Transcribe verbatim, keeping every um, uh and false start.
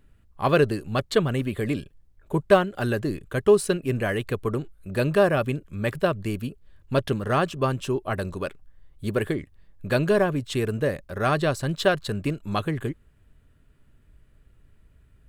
அவரது மற்ற மனைவிகளில் குட்டான் அல்லது கட்டோசன் என்று அழைக்கப்படும் கங்காராவின் மெஹ்தாப் தேவி மற்றும் ராஜ் பான்சோ அடங்குவர், இவர்கள் கங்காராவைச் சேர்ந்த ராஜா சன்சார் சந்தின் மகள்கள்.